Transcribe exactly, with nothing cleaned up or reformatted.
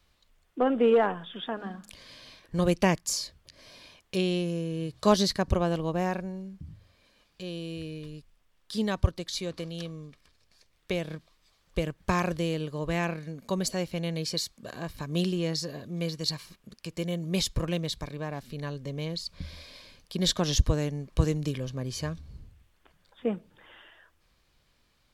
Bon dia, Susana. Novetats. Eh, coses que ha aprovat el govern, eh, quina protecció tenim per, per part del govern, com està defendent aquestes famílies més desaf- que tenen més problemes per arribar a final de mes. Quines coses podem, podem dir-los, Marisa? Sí.